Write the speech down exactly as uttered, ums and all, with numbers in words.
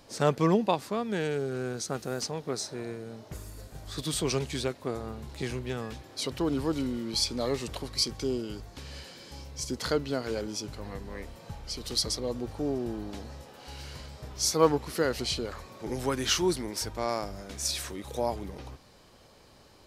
C'est un peu long parfois, mais c'est intéressant, quoi. C'est... Surtout sur John Cusack, quoi, qui joue bien. Surtout au niveau du scénario, je trouve que c'était, c'était très bien réalisé quand même, oui. Surtout ça, ça m'a beaucoup, ça m'a beaucoup fait réfléchir. On voit des choses, mais on ne sait pas s'il faut y croire ou non, quoi.